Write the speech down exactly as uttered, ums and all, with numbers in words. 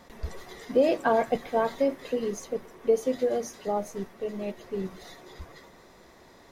They are attractive trees with deciduous glossy pinnate leaves.